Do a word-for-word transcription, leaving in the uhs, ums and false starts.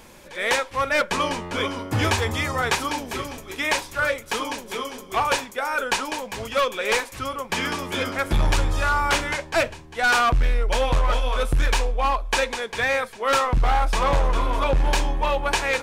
And from that blue click, you can get right to it. Get straight to it. All you gotta do is move your legs to the music. As soon as y'all hear it, hey, y'all been warned. The sit and walk, taking the dance world by storm. So move over, hey.